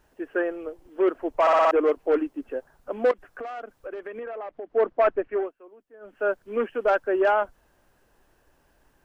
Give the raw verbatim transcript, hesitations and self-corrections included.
în vârful paradelor politice. În mod clar, revenirea la popor poate fi o soluție, însă nu știu dacă ea